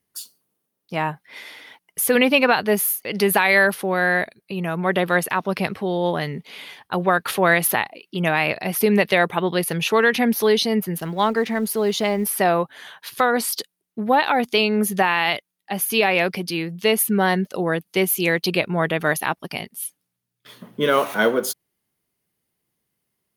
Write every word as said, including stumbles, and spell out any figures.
Yeah. So when you think about this desire for, you know, a more diverse applicant pool and a workforce, you know, I assume that there are probably some shorter term solutions and some longer term solutions. So first, what are things that a C I O could do this month or this year to get more diverse applicants? You know, I would